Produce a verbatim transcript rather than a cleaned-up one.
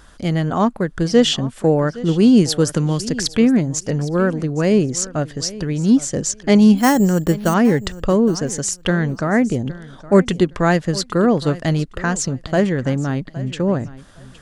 in an awkward position, for Louise was the most experienced in worldly ways of his three nieces, and he had no desire to pose as a stern guardian or to deprive his girls of any passing pleasure they might enjoy.